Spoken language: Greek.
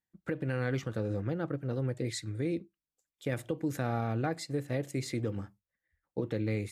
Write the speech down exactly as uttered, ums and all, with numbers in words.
πρέπει να αναλύσουμε τα δεδομένα, πρέπει να δούμε τι έχει συμβεί και αυτό που θα αλλάξει δεν θα έρθει σύντομα. Ούτε λέει